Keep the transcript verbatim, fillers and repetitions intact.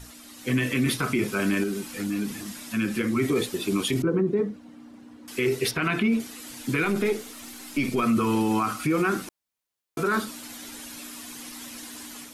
en, en esta pieza, en el, en, el, en el triangulito este, sino simplemente eh, están aquí delante y cuando accionan atrás